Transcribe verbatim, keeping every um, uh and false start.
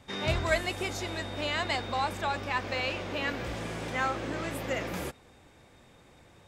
Hey, we're in the kitchen with Pam at Lost Dog Cafe. Pam, now who is this?